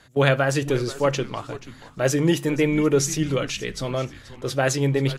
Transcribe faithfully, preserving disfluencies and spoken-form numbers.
Woher weiß ich, dass ich Fortschritt mache? Weiß ich nicht, indem nur das Ziel dort steht, sondern das weiß ich, indem ich